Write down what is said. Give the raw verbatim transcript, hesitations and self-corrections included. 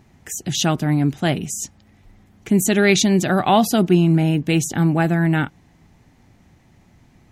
of sheltering in place. Considerations are also being made based on whether or not